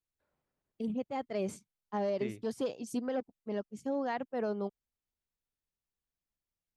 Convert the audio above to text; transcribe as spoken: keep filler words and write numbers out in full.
El G T A tres, a ver, Sí. yo sí, sí me lo, me lo quise jugar, pero no,